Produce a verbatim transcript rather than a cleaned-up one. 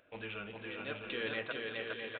On déjeuner. On déjeuner. Que l'Internet.